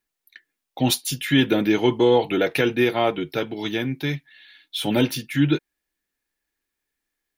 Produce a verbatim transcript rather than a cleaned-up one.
Constitué d'un des rebords de la caldeira de Taburiente, son altitude